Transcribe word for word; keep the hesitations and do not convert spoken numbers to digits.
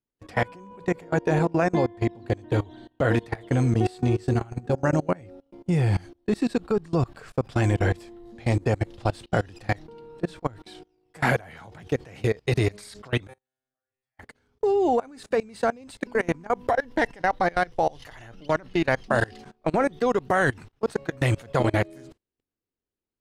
Attacking? What the, what the hell landlord people gonna do? Bird attacking them, me sneezing on them, they'll run away. Yeah, this is a good look for planet Earth. Pandemic plus bird attack. This works. God, I hope I get to hear idiots screaming. Ooh, I was famous on Instagram. Now bird pecking out my eyeball. God, I want to be that bird. I want to do the bird. What's a good name for doing that?